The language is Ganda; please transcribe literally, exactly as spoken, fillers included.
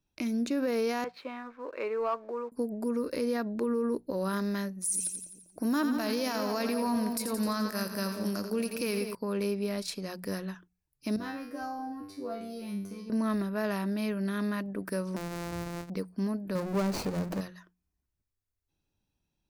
Enjuba eya kyenvu eri waggulu ku ggulu erya bbululu ow'amazzi. Ku mabbali awo waliwo omuti omwagaagavu nga guliko ebikoola ebya kiragala. Emabega w'omuti waliyo ente erimu amabala ameeru n'amaddugavu de ku muddo ogwa kiragala.